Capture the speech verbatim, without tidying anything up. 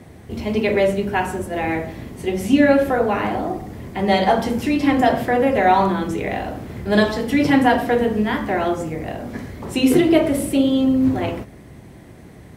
You tend to get residue classes that are sort of zero for a while, and then up to three times out further, they're all non-zero. And then up to three times out further than that, they're all zero. So you sort of get the same, like,